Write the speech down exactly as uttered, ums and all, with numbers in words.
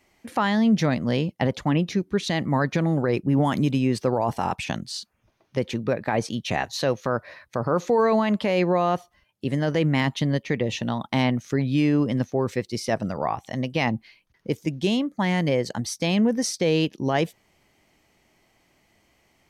Filing jointly at a twenty-two percent marginal rate, we want you to use the Roth options that you guys each have. So for, for her four oh one k Roth, even though they match in the traditional, and for you in the four fifty-seven, the Roth. And again, if the game plan is I'm staying with the state, life